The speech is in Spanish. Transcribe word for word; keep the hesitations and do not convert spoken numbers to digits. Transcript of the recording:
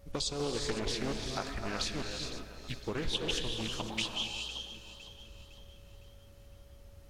Han pasado de generación a generación y por eso son muy famosos.